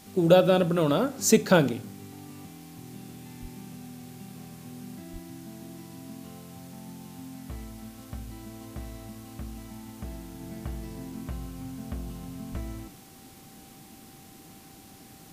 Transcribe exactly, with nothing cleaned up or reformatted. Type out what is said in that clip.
ਕੂੜਾਦਾਨ ਬਣਾਉਣਾ ਸਿੱਖਾਂਗੇ।